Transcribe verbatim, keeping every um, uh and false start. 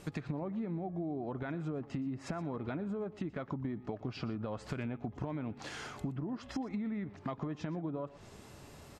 Tehnologije mogu organizovati i samoorganizovati kako bi pokušali da ostvare neku promenu u društvu ili, ako već ne mogu da